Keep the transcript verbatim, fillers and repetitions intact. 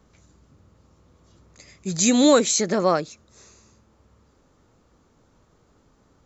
иди мойся давай